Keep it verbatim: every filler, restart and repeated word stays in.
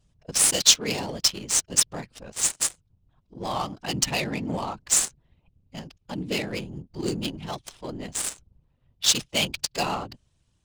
of such realities as breakfasts, long untiring walks, and unvarying blooming healthfulness. She thanked God